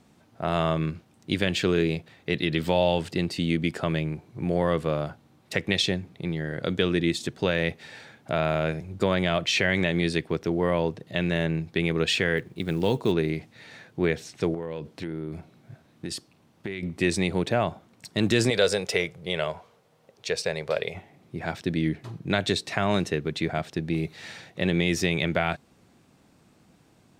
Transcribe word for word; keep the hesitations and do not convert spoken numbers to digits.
Um, eventually, it, it evolved into you becoming more of a technician in your abilities to play, uh, going out, sharing that music with the world, and then being able to share it even locally with the world through this big Disney hotel. And Disney doesn't take, you know, just anybody. You have to be not just talented, but you have to be an amazing ambassador.